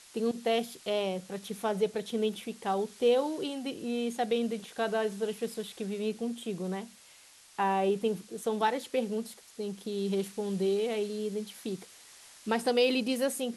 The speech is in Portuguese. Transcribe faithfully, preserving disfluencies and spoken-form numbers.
Tem um teste, é, para te fazer, para te identificar o teu e, e saber identificar das outras pessoas que vivem contigo, né? Aí tem, são várias perguntas que tu tem que responder, aí identifica. Mas também ele diz assim